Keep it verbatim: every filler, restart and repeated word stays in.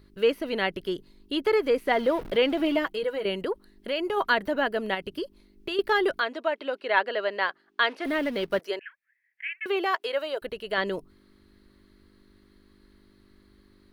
వేసవి నాటికి, ఇతర దేశాల్లో రెండువేల ఇరవై రెండు రెండో అర్ధభాగం నాటికి టీకాలు అందుబాటులోకి రాగలవన్న అంచనాల నేపథ్యంలో రెండువేల ఇరవై ఒకటికి గాను